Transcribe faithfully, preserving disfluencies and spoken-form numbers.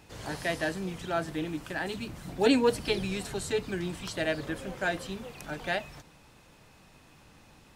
Okay, it doesn't neutralize the venom. It can only be, boiling water can be used for certain marine fish that have a different protein. Okay.